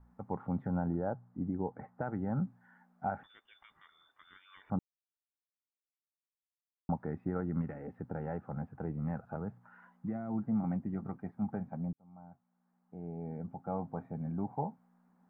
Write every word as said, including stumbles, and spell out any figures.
por funcionalidad y digo, está bien, como que decir, oye, mira, ese trae iPhone, ese trae dinero, ¿sabes? Ya últimamente yo creo que es un pensamiento más eh, enfocado pues en el lujo